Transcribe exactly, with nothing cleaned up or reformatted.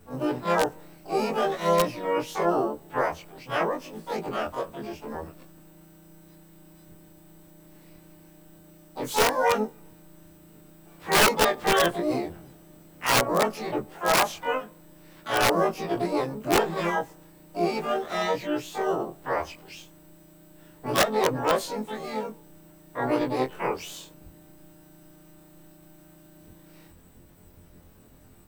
and then health, even as your soul prospers. Now I want you to think about that for just a moment. If someone prayed that prayer for you, I want you to prosper, and I want you to be in good health, even as your soul prospers. Will that be a blessing for you, or will it be a curse?